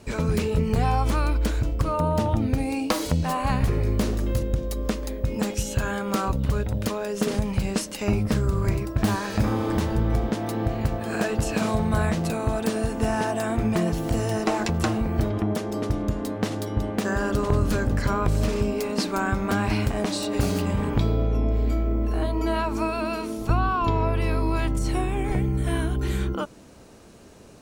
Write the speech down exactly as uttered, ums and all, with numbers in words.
You never call me back. Next time I'll put poison in his takeaway pack. I tell my daughter that I'm method acting, that all the coffee is why my hand's shaking. I never thought it would turn out.